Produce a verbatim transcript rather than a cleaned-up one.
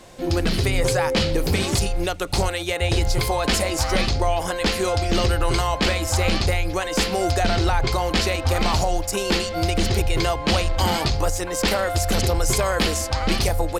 When the feds out, the fiends heating up the corner, yeah, they itching for a taste. Straight raw, hundred pure, reloaded on all base. Everything running smooth, got a lock on Jake. And my whole team eating niggas picking up weight on. Uh, busting this curve is customer service. Be careful what